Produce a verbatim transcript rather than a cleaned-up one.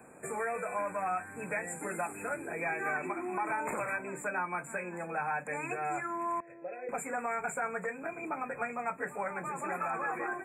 World of uh, Events Production. Ayan, uh, maraming maraming salamat sa inyong lahat. And, uh, marami pa sila mga kasama dyan. May mga, may mga performances silang gagawin.